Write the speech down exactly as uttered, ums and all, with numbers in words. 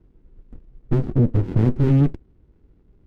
Ist er erfolgreich?